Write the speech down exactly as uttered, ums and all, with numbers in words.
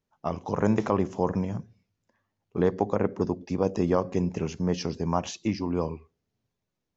Al corrent de Califòrnia, l'època reproductiva té lloc entre els mesos de març i juliol.